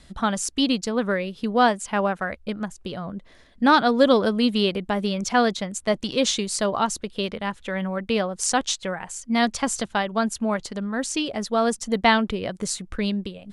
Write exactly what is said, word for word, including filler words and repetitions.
Upon a speedy delivery, he was, however, it must be owned, not a little alleviated by the intelligence that the issue so auspicated after an ordeal of such duress now testified once more to the mercy as well as to the bounty of the Supreme Being.